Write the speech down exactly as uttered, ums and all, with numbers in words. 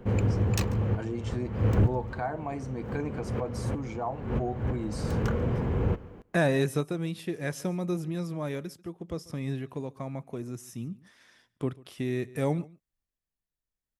A gente colocar mais mecânicas pode sujar um pouco isso. É, exatamente. Essa é uma das minhas maiores preocupações de colocar uma coisa assim, porque é um.